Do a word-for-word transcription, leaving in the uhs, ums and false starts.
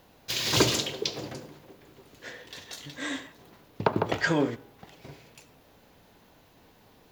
Guck mal,